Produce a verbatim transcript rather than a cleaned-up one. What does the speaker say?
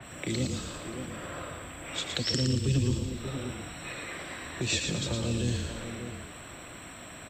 Kayaknya sekitar lebih nih bro. Wih, penasaran deh.